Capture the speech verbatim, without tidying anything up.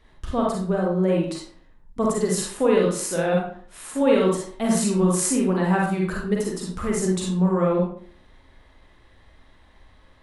Plot well laid, but it is foiled, sir, foiled, as you will see when I have you committed to prison tomorrow.